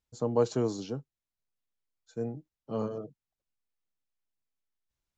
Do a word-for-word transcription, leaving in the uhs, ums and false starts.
Sen başla hızlıca. Senin eee